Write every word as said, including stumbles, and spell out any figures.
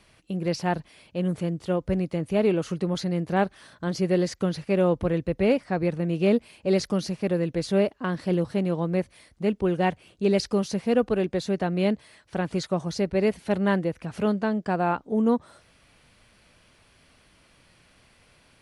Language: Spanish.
ingresar en un centro penitenciario. Los últimos en entrar han sido el exconsejero por el P P, Javier de Miguel, el exconsejero del P S O E, Ángel Eugenio Gómez del Pulgar, y el exconsejero por el P S O E también, Francisco José Pérez Fernández, que afrontan cada uno